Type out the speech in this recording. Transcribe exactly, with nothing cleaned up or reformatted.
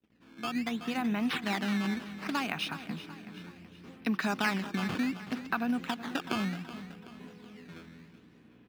würden bei jeder Menschwerdung nämlich zwei erschaffen. Im Körper eines Menschen ist aber nur Platz für einen.